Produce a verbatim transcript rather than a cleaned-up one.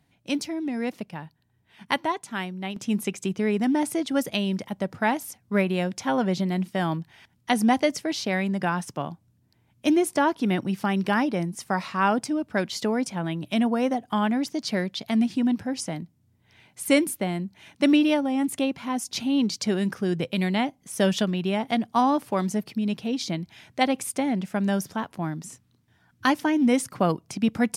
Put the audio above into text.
Inter Mirifica. At that time, nineteen sixty-three, the message was aimed at the press, radio, television, and film as methods for sharing the gospel. In this document, we find guidance for how to approach storytelling in a way that honors the church and the human person. Since then, the media landscape has changed to include the internet, social media, and all forms of communication that extend from those platforms. I find this quote to be particularly